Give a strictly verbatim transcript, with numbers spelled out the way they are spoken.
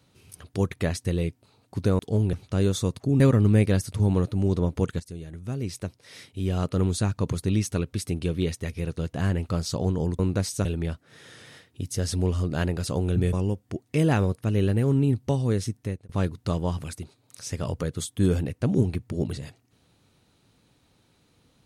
podcasteille, kuten on ongelma. Tai jos oot seurannut meikäläistä, oot huomannut, että muutama podcasti on jäänyt välistä. Ja tuonne mun sähköpostin listalle pistinkin jo viestiä ja kertoi, että äänen kanssa on ollut on tässä ongelmia. Itse asiassa mulla on äänen kanssa ongelmia vaan loppuelämä, mutta välillä ne on niin pahoja sitten, että ne vaikuttaa vahvasti sekä opetustyöhön että muunkin puhumiseen.